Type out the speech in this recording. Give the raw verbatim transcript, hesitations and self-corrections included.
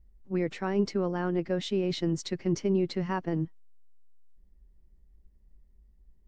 We're trying to allow negotiations to continue to happen.